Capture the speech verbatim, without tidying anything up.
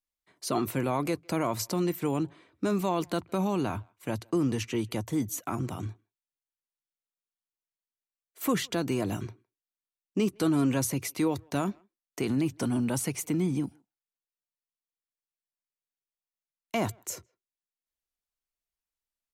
som förlaget tar avstånd ifrån men valt att behålla för att understryka tidsandan. Första delen. nittonhundrasextioåtta till nittonhundrasextionio. ett.